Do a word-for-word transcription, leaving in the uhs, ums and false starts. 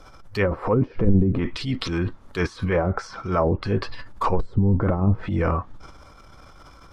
Der vollständige Titel des Werks lautet Cosmographia.